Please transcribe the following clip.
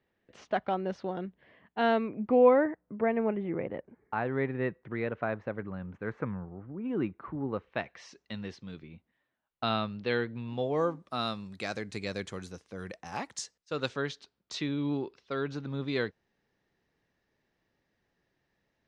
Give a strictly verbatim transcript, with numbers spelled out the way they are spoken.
stuck on this one. Um, gore, Brendan, what did you rate it? I rated it three out of five severed limbs. There's some really cool effects in this movie. Um, they're more um, gathered together towards the third act. So the first two thirds of the movie are